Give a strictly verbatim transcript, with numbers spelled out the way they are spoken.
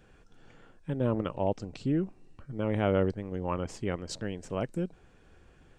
And now I'm going to Alt and Q, and now we have everything we want to see on the screen selected.